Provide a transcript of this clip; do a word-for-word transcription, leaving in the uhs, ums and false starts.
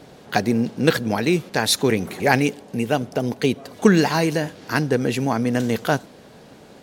قاعدين نخدموا عليه تاع سكورينج، يعني نظام تنقيط. كل عائلة عندها مجموعة من النقاط